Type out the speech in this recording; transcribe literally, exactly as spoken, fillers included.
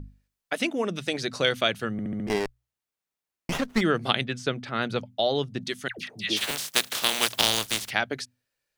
I think one of the things that clarified for me is you have to be reminded sometimes of all of the different conditions that come with all of these CapEx.